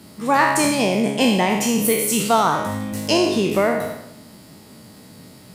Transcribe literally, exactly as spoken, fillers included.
Grafton Inn in nineteen sixty-five. Innkeeper.